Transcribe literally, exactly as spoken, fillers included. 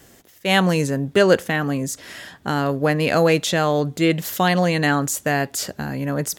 families and billet families uh, when the O H L did finally announce that, uh, you know, it's